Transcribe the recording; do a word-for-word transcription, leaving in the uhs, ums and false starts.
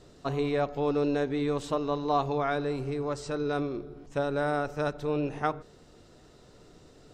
يقول النبي صلى الله عليه وسلم: ثلاثة حق